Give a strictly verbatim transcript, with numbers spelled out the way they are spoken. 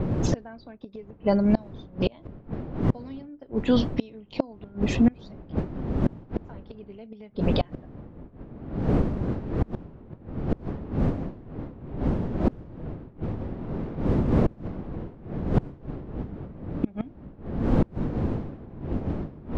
liseden sonraki gezi planım ne olsun diye. Polonya'nın da ucuz bir ülke olduğunu düşünürsek sanki gidilebilir gibi geldi.